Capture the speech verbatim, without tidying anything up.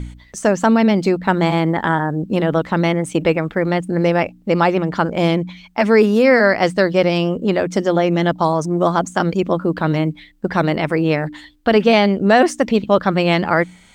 So some women do come in, um, you know, they'll come in and see big improvements, and then they might, they might even come in every year as they're getting, you know, to delay menopause. And we'll have some people who come in, who come in every year. But again, most of the people coming in are